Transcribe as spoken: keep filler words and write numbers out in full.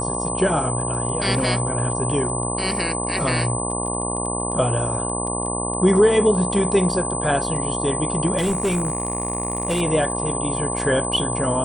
because it's a job, and I, I know I'm going to have to do. Mm-hmm. Um, but uh, we were able to do things that the passengers did. We could do anything, any of the activities or trips or jaunts